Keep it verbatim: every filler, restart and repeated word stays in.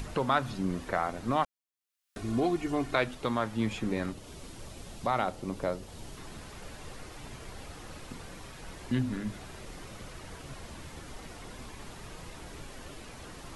tomar vinho, cara. Nossa, morro de vontade de tomar vinho chileno. Barato, no caso. Uhum.